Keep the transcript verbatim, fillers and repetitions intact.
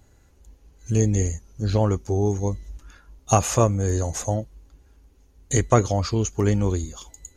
L'aîné, Jean le pauvre, a femme et enfants, et pas grand-chose pour les nourrir.